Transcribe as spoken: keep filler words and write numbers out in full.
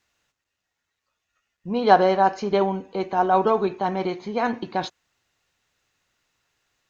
Mila bederatziehun eta laurogeita hemeretzian ikasi zuen.